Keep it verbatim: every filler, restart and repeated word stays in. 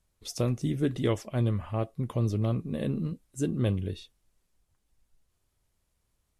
Substantive, die auf einem harten Konsonanten enden, sind männlich.